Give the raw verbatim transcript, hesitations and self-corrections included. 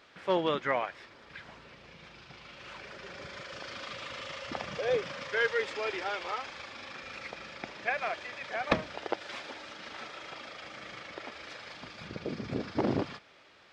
four-wheel drive. Hey, very, very slowly home, huh? Panel, easy panel.